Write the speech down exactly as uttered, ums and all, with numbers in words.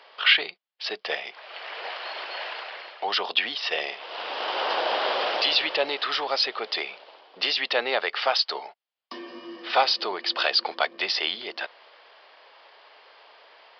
Marché, c'était... Aujourd'hui, c'est... dix-huit années toujours à ses côtés. dix-huit années avec Fasto. Fasto Express Compact D C I est un...